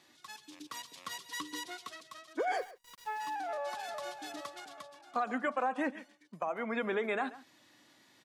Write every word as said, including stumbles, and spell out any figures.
आलू के पराठे, भाभी मुझे मिलेंगे ना?